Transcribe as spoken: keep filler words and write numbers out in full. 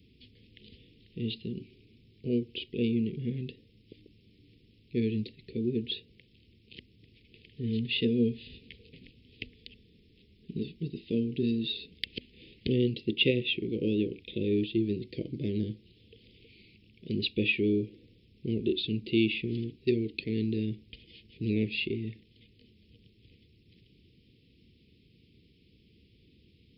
There's the old display unit we had. Goes into the cupboards. And the shelf. With the folders. And into the chest we've got all the old clothes, even the cotton banner. And the special Mark Dixon t-shirt, the old calendar from last year.